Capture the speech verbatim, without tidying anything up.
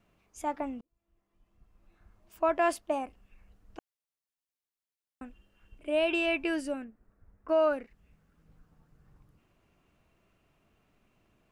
Second, photosphere. Radiative zone, core.